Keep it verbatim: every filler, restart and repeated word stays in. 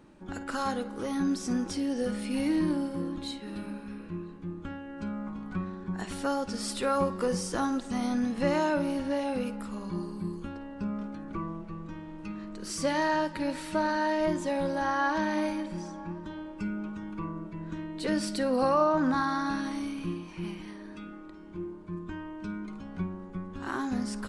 I caught a glimpse into the future. I felt a stroke of something very, very cold. To sacrifice our lives just to hold my hand. I'm as